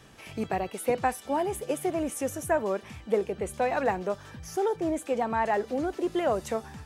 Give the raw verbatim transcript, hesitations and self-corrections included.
Y para que sepas cuál es ese delicioso sabor del que te estoy hablando, solo tienes que llamar al uno, ocho ocho ocho,